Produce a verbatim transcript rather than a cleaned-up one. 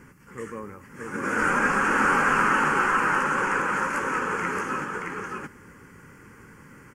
Pro bono. Pro bono.